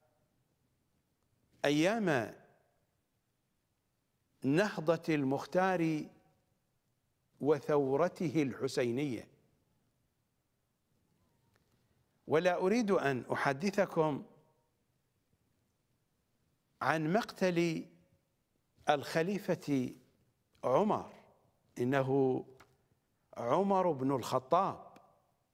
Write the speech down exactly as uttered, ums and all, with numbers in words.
أيام نهضة المختار وثورته الحسينية. ولا أريد أن أحدثكم عن مقتل الخليفة عمر، إنه عمر بن الخطاب